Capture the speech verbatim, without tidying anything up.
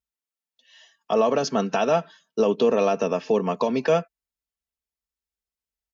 A l'obra esmentada, l'autor relata de forma còmica